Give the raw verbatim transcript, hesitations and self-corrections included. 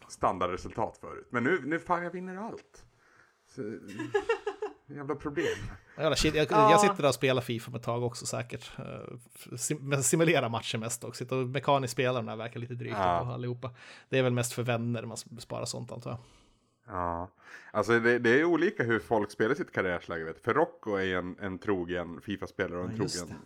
standardresultat förut. Men nu, nu fan jag vinner allt. Så, jävla problem. Jävla shit. Jag, ja. jag sitter där och spelar FIFA med ett tag också säkert. Sim- simulera matcher mest också. Sitter och mekaniskt spelar de där verkar lite drygt ja. på allihopa. Det är väl mest för vänner man sparar sånt antar jag. Ja, alltså det, det är olika hur folk spelar sitt karriärsläge. Vet. För Rocco är en, en trogen FIFA-spelare och en ja, trogen